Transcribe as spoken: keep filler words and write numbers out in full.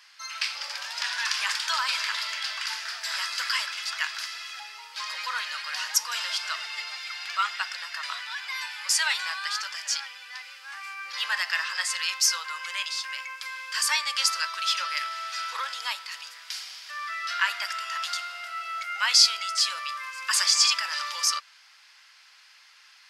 と会えた。やっと帰ってきた。心に残る初恋の人、わんぱく仲間、お世話になった人たち。今だから話せるエピソードを胸に秘め、多彩なゲストが繰り広げるほろ苦い旅。会いたくて旅気分。毎週日曜日朝しちじからの放送。